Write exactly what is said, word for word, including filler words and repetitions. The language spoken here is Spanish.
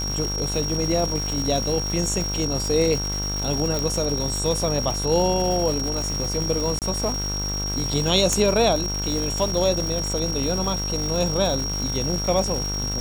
yo, o sea, yo me iría porque ya todos piensen que, no sé, alguna cosa vergonzosa me pasó, alguna situación vergonzosa, y que no haya sido real, que en el fondo voy a terminar sabiendo yo nomás que no es real y que nunca pasó.